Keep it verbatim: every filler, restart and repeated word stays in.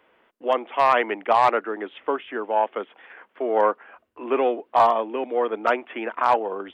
one time in Ghana during his first year of office for little uh, little more than nineteen hours